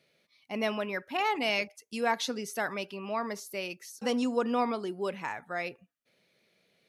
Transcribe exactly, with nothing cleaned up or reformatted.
And then when you're panicked, you actually start making more mistakes than you would normally would have, right?